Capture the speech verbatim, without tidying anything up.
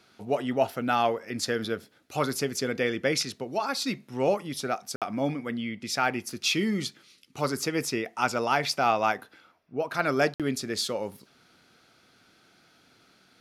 what you offer now in terms of positivity on a daily basis. But what actually brought you to that, to that moment when you decided to choose positivity as a lifestyle? Like, what kind of led you into this sort of...